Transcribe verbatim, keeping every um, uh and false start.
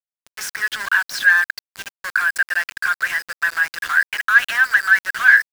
a spiritual, abstract, meaningful concept that I can comprehend with my mind and heart. And I am my mind and heart.